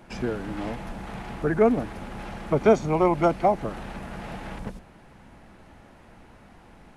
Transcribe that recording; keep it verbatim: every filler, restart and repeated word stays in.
Here, you know, pretty good one. But this is a little bit tougher.